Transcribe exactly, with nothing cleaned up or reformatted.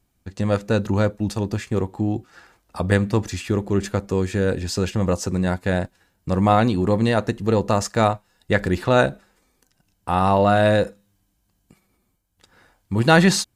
řekněme v té druhé půlce letošního roku a během toho příštího roku dočkat to, že, že se začneme vracet na nějaké normální úrovně. A teď bude otázka, jak rychle, ale možná, že